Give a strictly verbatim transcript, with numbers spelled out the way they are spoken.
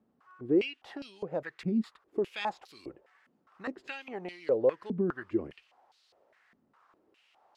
They too have a taste for fast food. Next time you're near your local burger joint,